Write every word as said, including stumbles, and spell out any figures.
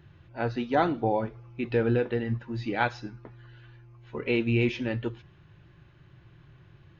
As a young boy, he developed an enthusiasm for aviation and took